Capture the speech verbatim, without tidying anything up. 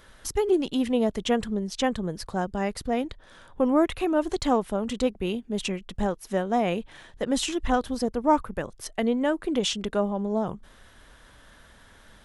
"Spending the evening at the Gentlemen's Gentlemen's Club," I explained, when word came over the telephone to Digby, Mister de Pelt's valet, that Mister de Pelt was at the Rockerbilts, and in no condition to go home alone.